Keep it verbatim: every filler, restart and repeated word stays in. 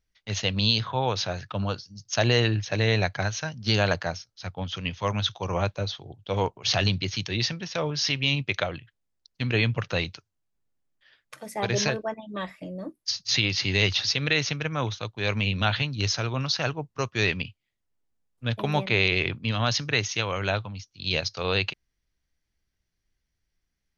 Ese mi hijo, o sea, como sale, del- sale de la casa, llega a la casa, o sea, con su uniforme, su corbata, su todo, o sea, limpiecito. Yo siempre he estado así bien impecable, siempre bien portadito. O sea, Por de eso, muy buena imagen, ¿no? sí, sí, de hecho, siempre, siempre me ha gustado cuidar mi imagen y es algo, no sé, algo propio de mí. No es como Entiendo. que mi mamá siempre decía o hablaba con mis tías, todo de que